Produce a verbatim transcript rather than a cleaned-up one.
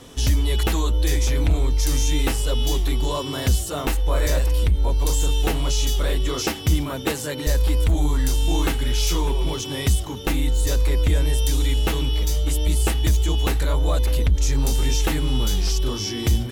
Скажи мне, кто ты, чему чужие заботы, главное сам в порядке. Вопросов помощи пройдешь мимо без оглядки. Твой любой грешок можно искупить. Взяткой пьяный сбил ребенка и спит себе в теплой кроватке. К чему пришли мы, что же имеем?